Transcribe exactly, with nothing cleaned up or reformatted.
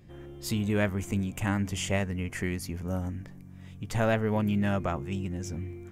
So you do everything you can to share the new truths you've learned. You tell everyone you know about veganism,